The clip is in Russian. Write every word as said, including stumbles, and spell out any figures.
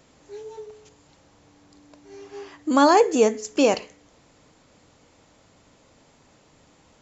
молодец сбер